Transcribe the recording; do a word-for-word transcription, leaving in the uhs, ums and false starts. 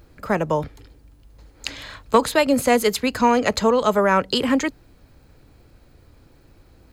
credible. Volkswagen says it's recalling a total of around eight hundred